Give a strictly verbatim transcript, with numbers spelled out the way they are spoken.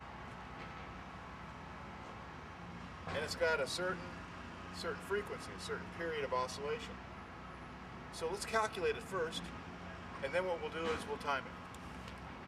And it's got a certain, certain frequency, a certain period of oscillation. So let's calculate it first, and then what we'll do is we'll time it.